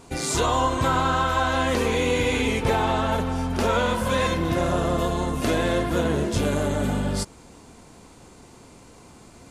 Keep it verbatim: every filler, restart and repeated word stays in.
So mighty God, perfect love ever just.